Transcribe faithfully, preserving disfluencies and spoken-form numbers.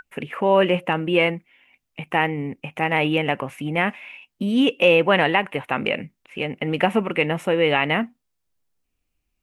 frijoles también están, están ahí en la cocina. Y eh, bueno, lácteos también, ¿sí? En, en mi caso, porque no soy vegana,